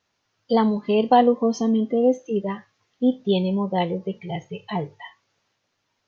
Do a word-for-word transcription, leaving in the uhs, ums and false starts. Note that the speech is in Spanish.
La mujer va lujosamente vestida y tiene modales de clase alta.